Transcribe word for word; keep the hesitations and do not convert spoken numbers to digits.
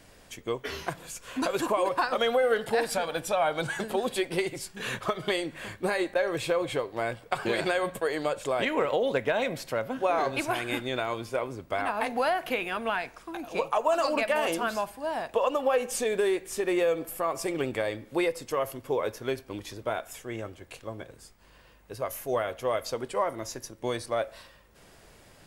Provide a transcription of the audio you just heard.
Portugal. That was quite. I mean, we were in Porto at the time, and the Portuguese. I mean, they they were shell shocked, man. I yeah. mean, they were pretty much like. You were at all the games, Trevor. Well, I was hanging. You know, I was. I was about. You know, I'm working. I'm like, crikey. I, I went at all the games. More time off work. But on the way to the to the um, France-England game, we had to drive from Porto to Lisbon, which is about three hundred kilometres. It's like a four-hour drive. So we're driving. I said to the boys, like,